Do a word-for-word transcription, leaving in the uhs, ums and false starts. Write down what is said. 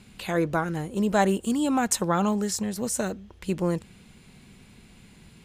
Caribana. Anybody, any of my Toronto listeners, what's up, people in